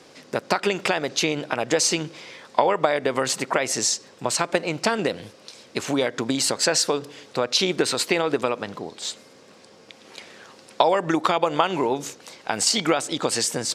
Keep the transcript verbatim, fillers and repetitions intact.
that tackling climate change and addressing our biodiversity crisis must happen in tandem if we are to be successful to achieve the Sustainable Development Goals. Our blue carbon mangrove and seagrass ecosystems